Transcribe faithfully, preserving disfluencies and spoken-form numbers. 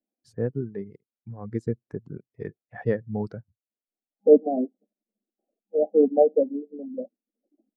مثال لمعجزة ال إحياء الموتى. سيدنا عيسى، إحيي الموتى بإذن الله.